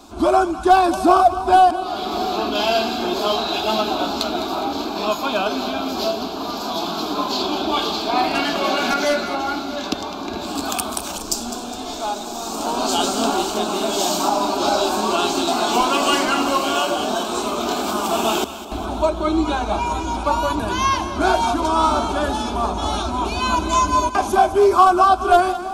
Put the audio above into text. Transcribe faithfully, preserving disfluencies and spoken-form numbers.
Quello che sorte! ऊपर कोई नहीं जाएगा, ऊपर कोई नहीं। बेशुमार बेशुमार ऐसे भी हालात रहे।